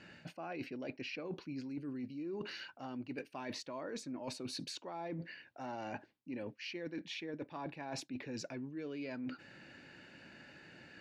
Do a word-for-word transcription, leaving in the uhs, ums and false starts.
If you like the show, please leave a review, um, give it five stars, and also subscribe. Uh, you know, share the share the podcast, because I really am